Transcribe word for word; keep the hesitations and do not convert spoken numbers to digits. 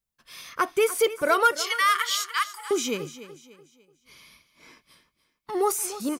A ty si promočená až na kůži. Musím